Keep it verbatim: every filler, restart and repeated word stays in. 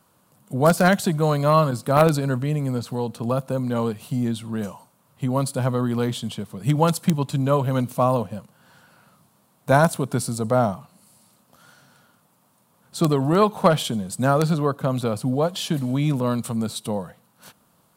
what's actually going on is God is intervening in this world to let them know that he is real. He wants to have a relationship with. He wants people to know him and follow him. That's what this is about. So the real question is, now this is where it comes to us, what should we learn from this story?